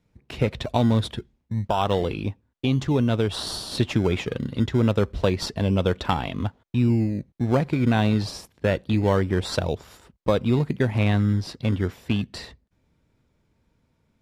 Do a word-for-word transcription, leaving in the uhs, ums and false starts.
kicked almost bodily into another situation, into another place and another time. You recognize that you are yourself, but you look at your hands and your feet,